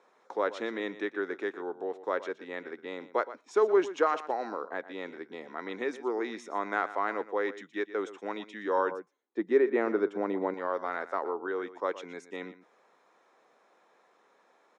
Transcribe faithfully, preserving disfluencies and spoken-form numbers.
clutch. Him and Dicker, the kicker, were both clutch at the end of the game. But so was Josh Palmer at the end of the game. I mean, his release on that final play to get those twenty-two yards, to get it down to the twenty-one-yard line, I thought were really clutch in this game.